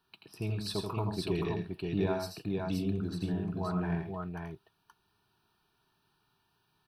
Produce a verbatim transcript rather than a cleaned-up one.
things so complicated, so complicated. He asked, he asked the Englishman one night. One night.